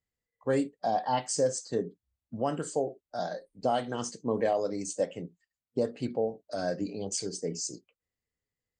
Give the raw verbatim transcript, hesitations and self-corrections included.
great uh, access to wonderful uh, diagnostic modalities that can get people uh, the answers they seek.